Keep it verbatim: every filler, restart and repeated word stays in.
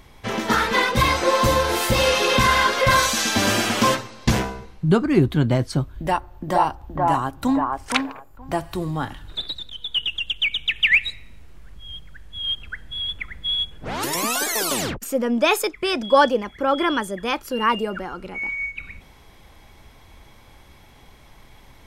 Dobro jutro, deco. Da, da, da, datum, datum, datumar. sedamdeset pet godina programa za decu Radio Beograda.